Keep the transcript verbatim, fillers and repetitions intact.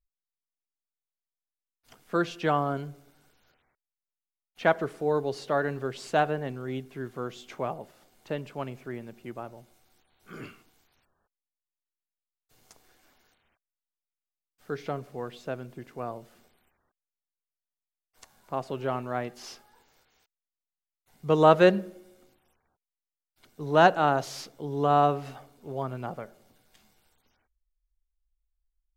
First John chapter four, we'll start in verse seven and read through verse twelve. ten twenty-three in the Pew Bible. First John four, seven through twelve. Apostle John writes, "Beloved, let us love one another.